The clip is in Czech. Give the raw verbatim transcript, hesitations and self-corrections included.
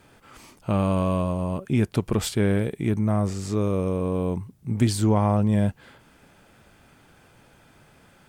Je to prostě jedna z vizuálně